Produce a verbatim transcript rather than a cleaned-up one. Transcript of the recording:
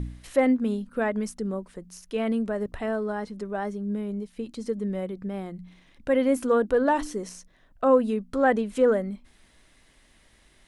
"Defend me," cried Mister Mogford, scanning by the pale light of the rising moon the features of the murdered man. "But it is Lord Bellasis! Oh, you bloody villain!"